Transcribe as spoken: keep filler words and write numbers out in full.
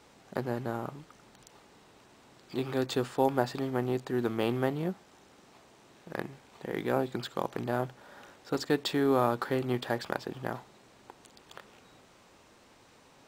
and then um, you can go to a full messaging menu through the main menu, and there you go, you can scroll up and down. So let's go to uh, create a new text message now.